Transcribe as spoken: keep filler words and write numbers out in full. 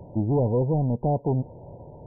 Η βία βέβαια μετά από